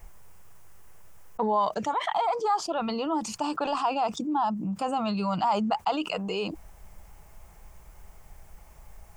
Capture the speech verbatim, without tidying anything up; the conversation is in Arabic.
هو طب احنا انتي عشرة مليون وهتفتحي كل حاجة اكيد، مع كذا مليون هيتبقى لك قد ايه؟